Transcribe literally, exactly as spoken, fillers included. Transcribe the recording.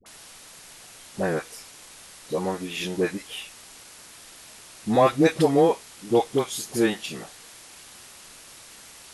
Evet. Zaman Vision dedik. Magneto mu? Doktor Strange mi?